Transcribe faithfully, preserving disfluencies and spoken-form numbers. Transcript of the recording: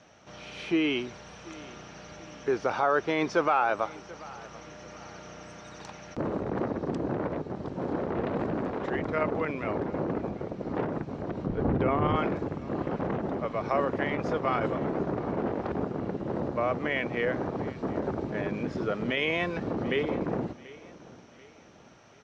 She is the hurricane survivor. Treetop windmill. The dawn of a hurricane survivor. Bob Mann here, and this is a man-made